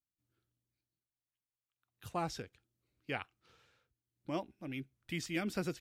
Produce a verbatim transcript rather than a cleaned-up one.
Classic. Yeah. Well, I mean, T C M says it's